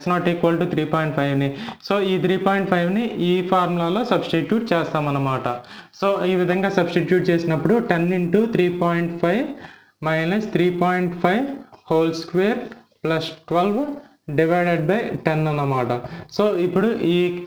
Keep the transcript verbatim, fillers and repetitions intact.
Not equal to three point ఫైవ్ని so ఈ three point ఫైవ్ని ఈ ఫార్ములాలో substitute చేస్తామన్నమాట. సో ఈ విధంగా సబ్స్టిట్యూట్ చేసినప్పుడు ten into three point five minus three point five whole square plus twelve divided by ten అన్నమాట. So ఇప్పుడు ఈ